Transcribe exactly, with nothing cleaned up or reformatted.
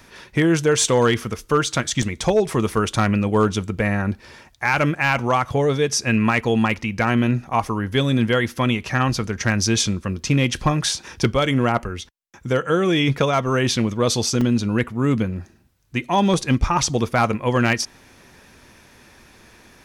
Here's their story for the first time, excuse me, told for the first time in the words of the band. Adam Ad Rock Horowitz and Michael Mike D. Diamond offer revealing and very funny accounts of their transition from the teenage punks to budding rappers. Their early collaboration with Russell Simmons and Rick Rubin, the almost impossible to fathom overnight